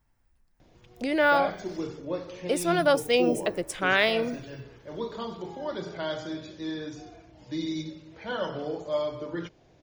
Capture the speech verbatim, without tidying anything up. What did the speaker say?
You know, back to with what came it's one of those things at the time. And, and what comes before this passage is the parable of the rich